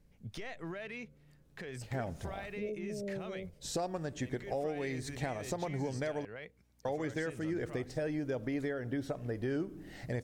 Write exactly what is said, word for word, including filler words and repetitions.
Get ready, because Good Friday is coming. Someone that you could always count on. Someone who will never, right? always there for you. If they tell you they'll be there and do something, they do. And if